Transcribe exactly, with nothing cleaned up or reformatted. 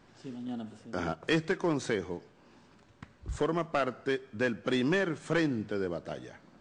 Sí, mañana, presidente. Ajá. Este consejo forma parte del primer frente de batalla.